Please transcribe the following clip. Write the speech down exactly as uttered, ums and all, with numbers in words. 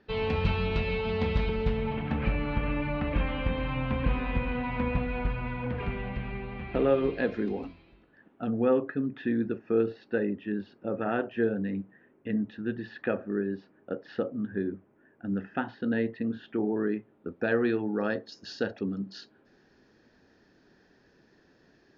Hello everyone, and welcome to the first stages of our journey into the discoveries at Sutton Hoo and the fascinating story, the burial rites, the settlements.